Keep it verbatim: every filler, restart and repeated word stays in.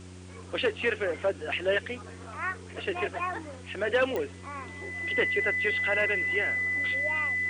واش تسير في هذا حلايقي؟ واش تسير في حماد عمود؟ كي تسير تسير شقاله مزيان.